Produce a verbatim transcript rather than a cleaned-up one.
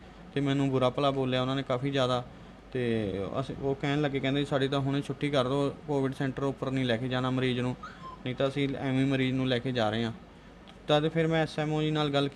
ਤੇ ਮੈਨੂੰ ਬੁਰਾ ਭਲਾ ਬੋਲਿਆ ਉਹਨਾਂ ਨੇ ਕਾफ़ी ज़्यादा। तो अस वो कहन लगे कहते साड़ी तो हुणे छुट्टी कर दो, कोविड सेंटर उपर नहीं लैके जाना मरीज़ नूं, नहीं तो असीं एवें मरीज़ नूं लैके जा रहे हैं। तद फिर मैं एस एम ओ जी नाल गल